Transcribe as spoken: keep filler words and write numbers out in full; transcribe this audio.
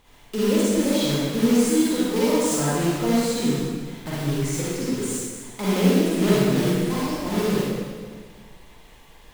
In this position, we received a broadside in close to, and we accepted this, and made it known that we had it on the way.